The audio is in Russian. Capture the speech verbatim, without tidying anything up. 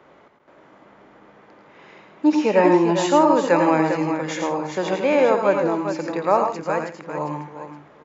Ни хера не нашел, домой один пошел. Сожалею об одном, согревал тебя теплом.